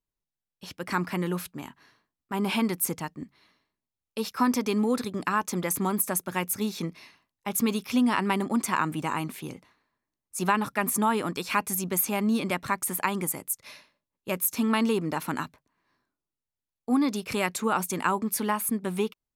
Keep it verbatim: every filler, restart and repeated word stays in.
Ich bekam keine Luft mehr. Meine Hände zitterten. Ich konnte den modrigen Atem des Monsters bereits riechen, als mir die Klinge an meinem Unterarm wieder einfiel. Sie war noch ganz neu und ich hatte sie bisher nie in der Praxis eingesetzt. Jetzt hing mein Leben davon ab. Ohne die Kreatur aus den Augen zu lassen, bewegte